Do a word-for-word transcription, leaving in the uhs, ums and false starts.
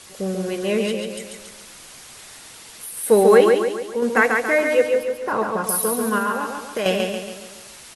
com energético. Foi com taquicardia pro hospital, passou mal até